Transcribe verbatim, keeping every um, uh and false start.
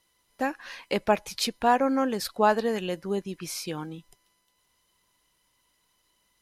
E parteciparono le squadre delle due divisioni.